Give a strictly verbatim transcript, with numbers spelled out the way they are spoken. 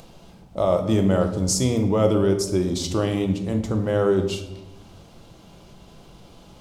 uh, the American scene, whether it's the strange intermarriage